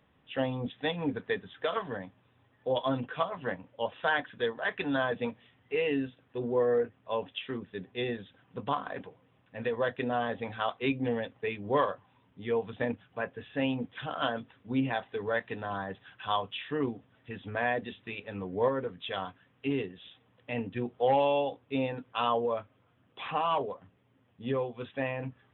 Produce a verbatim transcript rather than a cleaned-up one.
strange things that they're discovering or uncovering or facts that they're recognizing is the word of truth. It is the Bible. And they're recognizing how ignorant they were. You understand? But at the same time, we have to recognize how true His Majesty and the Word of Jah is, and do all in our power, you understand,